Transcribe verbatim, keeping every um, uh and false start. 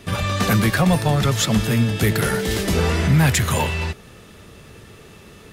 and become a part of something bigger, magical.